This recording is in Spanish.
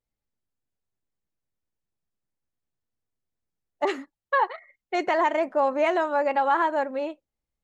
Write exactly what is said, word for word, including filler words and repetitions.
Y te la recomiendo porque no vas a dormir.